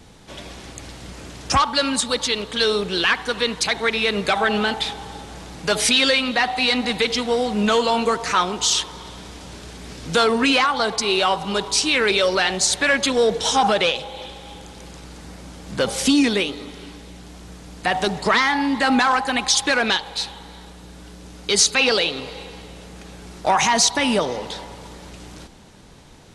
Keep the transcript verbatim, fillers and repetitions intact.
Problems which include lack of integrity in government, the feeling that the individual no longer counts, the reality of material and spiritual poverty, the feeling that the grand American experiment is failing or has failed.